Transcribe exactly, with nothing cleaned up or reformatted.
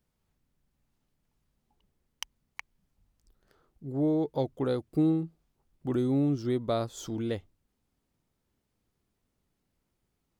Gwo okurekun kpurehun zweba sulɛ.